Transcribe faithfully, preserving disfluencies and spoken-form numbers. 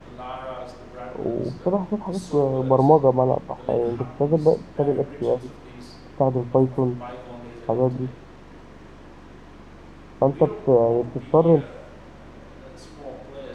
وشبه شوية حاجات برمجة بمعنى أصح يعني، بتستخدم بقى بتستخدم إس كيو إل، بتستخدم بايثون، الحاجات دي. فأنت بت يعني بتضطر